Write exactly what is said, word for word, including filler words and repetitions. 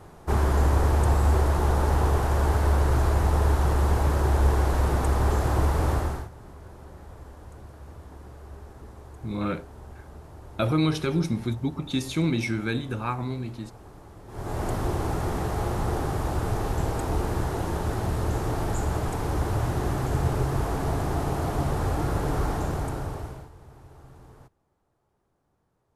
Ouais. Après, moi, je t'avoue, je me pose beaucoup de questions, mais je valide rarement mes questions.